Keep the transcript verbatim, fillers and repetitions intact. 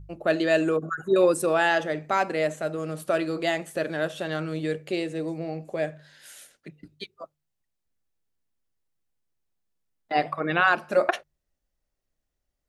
Comunque a livello mafioso, eh, cioè il padre è stato uno storico gangster nella scena newyorkese comunque. Quindi, ecco, un altro.